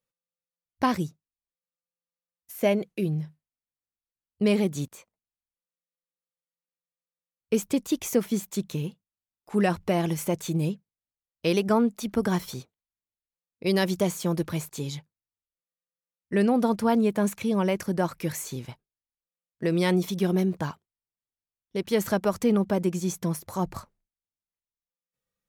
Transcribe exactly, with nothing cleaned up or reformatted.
Paris. Scène un. Meredith. Esthétique sophistiquée, couleur perle satinée, élégante typographie. Une invitation de prestige. Le nom d'Antoine y est inscrit en lettres d'or cursives. Le mien n'y figure même pas. Les pièces rapportées n'ont pas d'existence propre.